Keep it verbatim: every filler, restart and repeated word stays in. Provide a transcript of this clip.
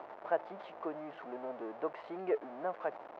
pratique connue sous le nom de doxing une infraction.